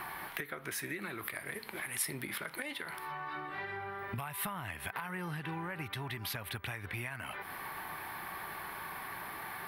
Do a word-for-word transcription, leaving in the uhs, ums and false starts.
pick out the C D and I look at it, and it's in B flat major. By five, Ariel had already taught himself to play the piano.